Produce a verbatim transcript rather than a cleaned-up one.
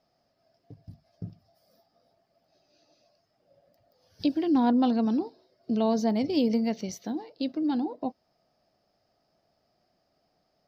ఇప్పుడు నార్మల్గా మనం బ్లౌజ్ అనేది ఈ విధంగా తీస్తాం. ఇప్పుడు మనం